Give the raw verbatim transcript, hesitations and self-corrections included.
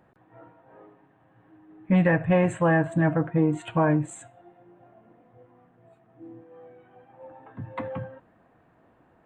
He that pays last never pays twice.